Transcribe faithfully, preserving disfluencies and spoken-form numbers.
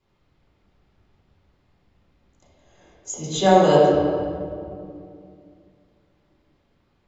свеча лед